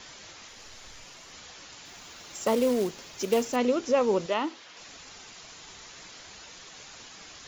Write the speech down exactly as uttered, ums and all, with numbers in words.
салют тебя салют зовут да